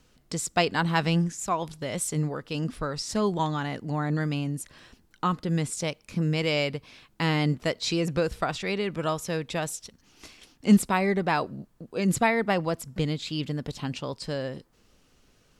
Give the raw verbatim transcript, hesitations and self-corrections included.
Despite not having solved this and working for so long on it, Lauren remains optimistic, committed, and that she is both frustrated but also just inspired about inspired by what's been achieved and the potential to